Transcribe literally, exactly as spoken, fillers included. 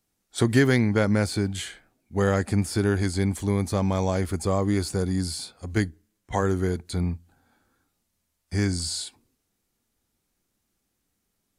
So giving that message where I consider his influence on my life, it's obvious that he's a big part of it, and his